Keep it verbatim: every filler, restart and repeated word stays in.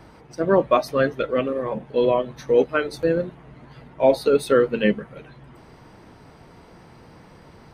Several bus lines that run along Trollheimsveien also serve the neighborhood.